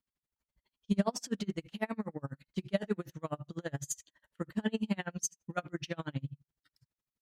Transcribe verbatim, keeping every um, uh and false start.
He also did the camera work together with Rob Bliss for Cunningham's Rubber Johnny.